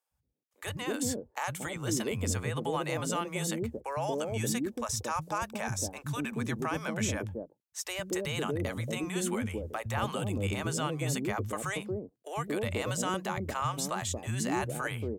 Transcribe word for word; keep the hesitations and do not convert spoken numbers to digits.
Good news. Ad-free listening is available on Amazon Music for all the music plus top podcasts included with your Prime membership. Stay up to date on everything newsworthy by downloading the Amazon Music app for free or go to amazon.com slash news ad free.